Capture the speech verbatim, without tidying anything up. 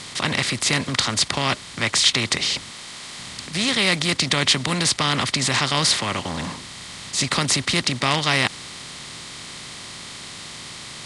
an effizientem Transport wächst stetig. Wie reagiert die Deutsche Bundesbahn auf diese Herausforderungen? Sie konzipiert die Baureihe